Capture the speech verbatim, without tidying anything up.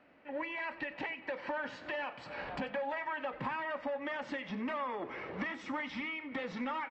We have to take the first steps to deliver the powerful message, no, this regime does not